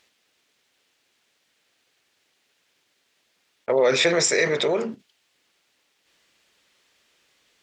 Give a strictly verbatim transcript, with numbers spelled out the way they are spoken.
هو الفيلم س- ايه بتقول؟